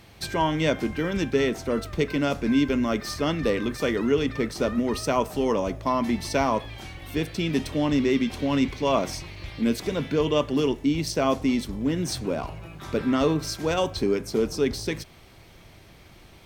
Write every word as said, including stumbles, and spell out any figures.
strong yet, but during the day it starts picking up, and even like Sunday it looks like it really picks up more South Florida, like Palm Beach South, fifteen to twenty, maybe twenty plus, and it's going to build up a little east southeast wind swell, but no swell to it, so it's like six